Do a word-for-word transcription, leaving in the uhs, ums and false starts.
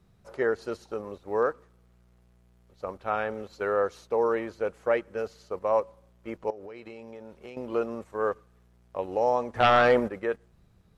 Healthcare systems work. Sometimes there are stories that frighten us about people waiting in England for a long time to get